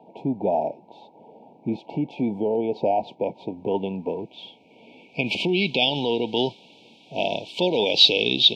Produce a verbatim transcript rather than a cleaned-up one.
two guides. These teach you various aspects of building boats, and free downloadable uh, photo essays